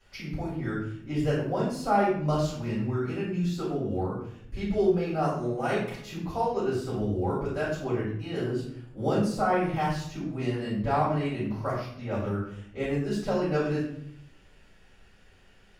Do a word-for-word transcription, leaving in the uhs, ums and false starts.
Key point here is that one side must win. We're in a new civil war. People may not like to call it a civil war, but that's what it is. One side has to win and dominate and crush the other. And in this telling of it,